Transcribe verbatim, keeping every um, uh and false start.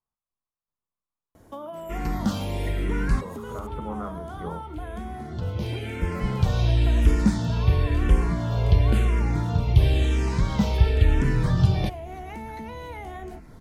フランス語なんですよ。